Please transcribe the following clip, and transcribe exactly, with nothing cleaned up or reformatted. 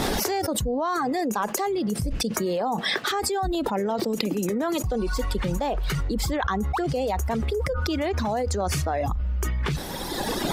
부스에서 좋아하는 나찰리 립스틱이에요. 하지연이 발라서 되게 유명했던 립스틱인데 입술 안쪽에 약간 핑크기를 더해주었어요.